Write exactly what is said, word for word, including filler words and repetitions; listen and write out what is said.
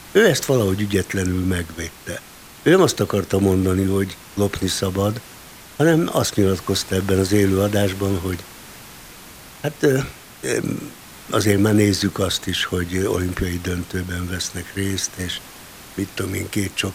Ő ezt valahogy ügyetlenül megvédte. Ő nem azt akarta mondani, hogy lopni szabad, hanem azt nyilatkozta ebben az élőadásban, hogy hát azért már nézzük azt is, hogy olimpiai döntőben vesznek részt, és mit tudom én, két